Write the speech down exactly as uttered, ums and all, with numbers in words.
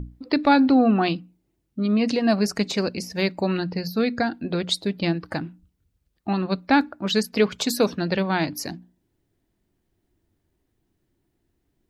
Ты подумай!» Немедленно выскочила из своей комнаты Зойка, дочь-студентка. «Он вот так уже с трех часов надрывается».